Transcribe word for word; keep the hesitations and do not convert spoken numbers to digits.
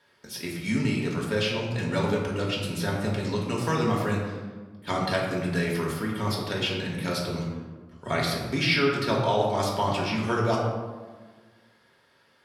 If you need a professional and relevant productions and sound company, look no further, my friend. Contact them today for a free consultation and custom pricing. Be sure to tell all of my sponsors you heard about